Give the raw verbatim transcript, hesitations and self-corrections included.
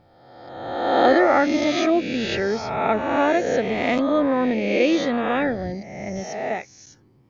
Other architectural features are products of the Anglo-Norman invasion of Ireland and its effects.